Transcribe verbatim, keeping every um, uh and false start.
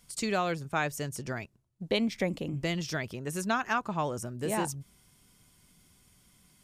It's two dollars and five cents a drink. Binge drinking. Binge drinking. This is not alcoholism. This yeah. is